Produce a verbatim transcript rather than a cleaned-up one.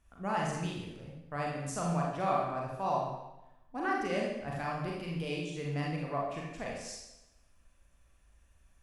rise immediately, right, and somewhat jarred by the fall. When I did, I found Dick engaged in mending a ruptured trace.